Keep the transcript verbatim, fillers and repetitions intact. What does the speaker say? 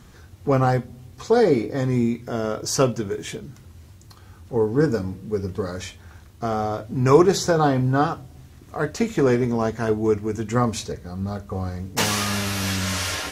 When I play any uh, subdivision or rhythm with a brush, uh, notice that I'm not articulating like I would with a drumstick. I'm not going...